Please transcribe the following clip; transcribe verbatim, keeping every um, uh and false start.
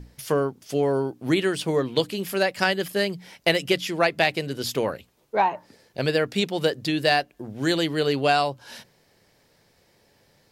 for for readers who are looking for that kind of thing, and it gets you right back into the story. Right. I mean, there are people that do that really, really well.